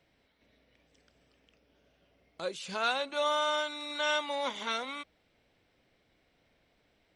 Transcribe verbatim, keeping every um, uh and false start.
أشهد أن محمد